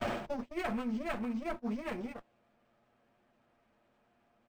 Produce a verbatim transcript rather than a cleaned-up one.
กูเฮี้ยมึงเฮี้ยมึงเฮี้ยกูเฮี้ยอย่างนี้